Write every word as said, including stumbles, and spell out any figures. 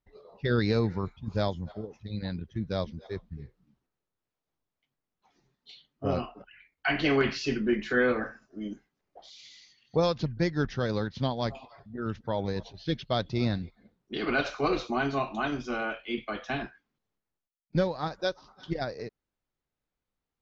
carry over two thousand fourteen into two thousand fifteen? Well, I can't wait to see the big trailer. I mean, well, it's a bigger trailer. It's not like yours probably. It's a six by ten. Yeah, but that's close. Mine's on, mine's uh, eight by ten. No, I, that's yeah. It,